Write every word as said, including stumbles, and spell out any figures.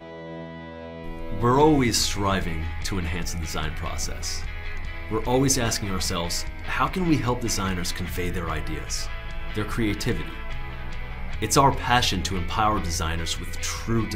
We're always striving to enhance the design process. We're always asking ourselves, how can we help designers convey their ideas, their creativity? It's our passion to empower designers with true